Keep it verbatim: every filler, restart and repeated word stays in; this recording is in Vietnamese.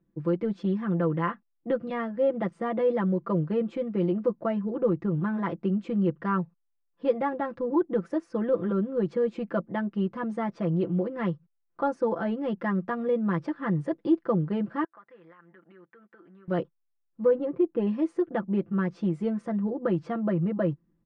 với tiêu chí hàng đầu đã được nhà game đặt ra. Đây là một cổng game chuyên về lĩnh vực quay hũ đổi thưởng mang lại tính chuyên nghiệp cao. Hiện đang đang thu hút được rất số lượng lớn người chơi truy cập đăng ký tham gia trải nghiệm mỗi ngày. Con số ấy ngày càng tăng lên mà chắc hẳn rất ít cổng game khác có thể làm được điều tương tự như vậy. Với những thiết kế hết sức đặc biệt mà chỉ riêng săn hũ bảy trăm bảy mươi bảy